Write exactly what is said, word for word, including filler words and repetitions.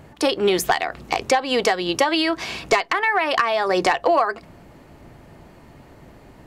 update newsletter at w w w dot n r a i l a dot org